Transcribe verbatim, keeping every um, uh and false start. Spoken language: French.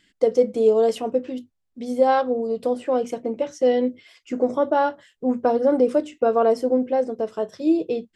tu as peut-être des relations un peu plus bizarres ou de tensions avec certaines personnes, tu comprends pas. Ou par exemple, des fois, tu peux avoir la seconde place dans ta fratrie et